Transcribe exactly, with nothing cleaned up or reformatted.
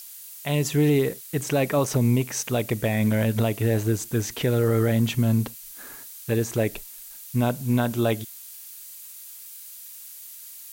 And it's really, it's like also mixed like a banger. It like it has this this killer arrangement that is like not not like